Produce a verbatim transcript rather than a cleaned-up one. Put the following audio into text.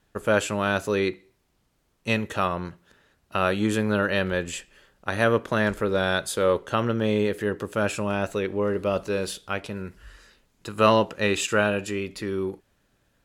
professional athlete income uh, using their image. I have a plan for that. So come to me if you're a professional athlete worried about this. I can develop a strategy to